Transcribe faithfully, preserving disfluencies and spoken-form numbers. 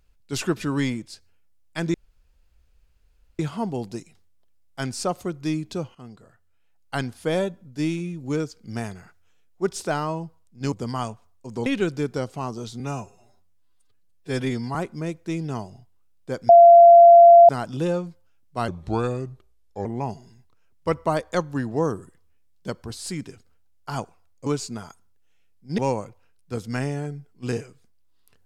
The scripture reads, and he humbled thee, and suffered thee to hunger, and fed thee with manna, which thou knew the mouth of the neither did their fathers know, that he might make thee know that not live by bread alone, but by every word that proceedeth out of his mouth. Lord, does man live?